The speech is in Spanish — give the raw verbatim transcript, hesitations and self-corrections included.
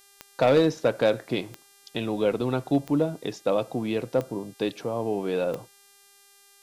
Cabe destacar que, en lugar de una cúpula, estaba cubierta por un techo abovedado.